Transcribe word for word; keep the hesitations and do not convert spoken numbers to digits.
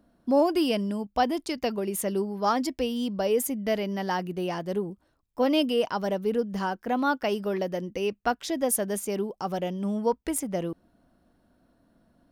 ಮೋದಿಯನ್ನು ಪದಚ್ಯುತಗೊಳಿಸಲು ವಾಜಪೇಯಿ ಬಯಸಿದ್ದರೆನ್ನಲಾಗಿದೆಯಾದರೂ, ಕೊನೆಗೆ ಅವರ ವಿರುದ್ಧ ಕ್ರಮ ಕೈಗೊಳ್ಳದಂತೆ ಪಕ್ಷದ ಸದಸ್ಯರು ಅವರನ್ನು ಒಪ್ಪಿಸಿದರು.